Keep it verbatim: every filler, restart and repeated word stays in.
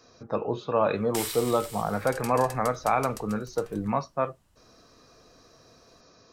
انت الاسره ايميل وصل لك. ما انا فاكر مره رحنا مرسى علم كنا لسه في الماستر